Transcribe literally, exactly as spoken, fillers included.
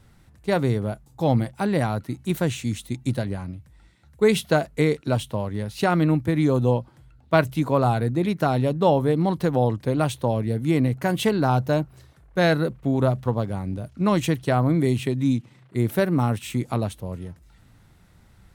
che aveva come alleati i fascisti italiani. Questa è la storia. Siamo in un periodo particolare dell'Italia dove molte volte la storia viene cancellata per pura propaganda. Noi cerchiamo invece di eh, fermarci alla storia.